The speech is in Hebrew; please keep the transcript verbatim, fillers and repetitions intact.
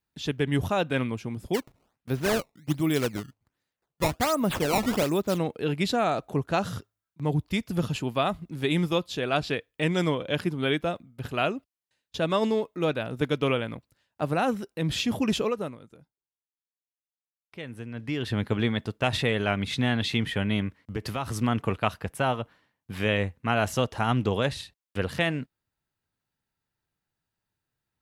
שבמיוחד אין לנו שום זכות, וזה גידול ילדים. והפעם השאלה ששאלו אותנו הרגישה כל כך מהותית וחשובה, ועם זאת שאלה שאין לנו איך להתמודד איתה בכלל, שאמרנו, לא יודע, זה גדול עלינו. אבל אז המשיכו לשאול אותנו את זה. כן, זה נדיר שמקבלים את אותה שאלה משני אנשים שונים בטווח זמן כל כך קצר, ומה לעשות, העם דורש, ולכן